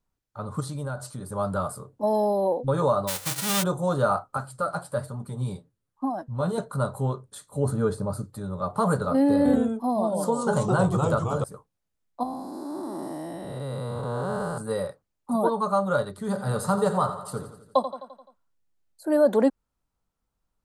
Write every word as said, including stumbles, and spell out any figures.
あの、不思議な地球ですね、ワンダーアース。おー。もう要は、あの、普通の旅行じゃ飽きた、飽きた人向けに、はマニアックなコー、コースを用意してますっていうのがパンフレットがあい。えって、ー、はその中に南極ってあったんですよ。い。あで、ー、はい。ここのかかんぐらいできゅうひゃく、あさんびゃくまん、一人。あ、それはどれ